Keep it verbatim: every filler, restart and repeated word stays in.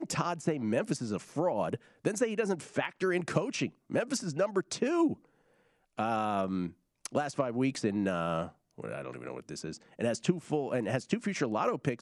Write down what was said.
Todd say Memphis is a fraud, then say he doesn't factor in coaching. Memphis is number two. Um, last five weeks in, uh, I don't even know what this is, and has two full and has two future lotto picks